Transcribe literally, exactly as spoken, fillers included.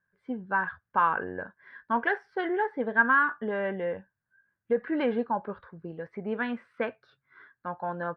petit vert pâle. Là. Donc là, celui-là, c'est vraiment le, le, le plus léger qu'on peut retrouver. C'est des vins secs. Donc, on a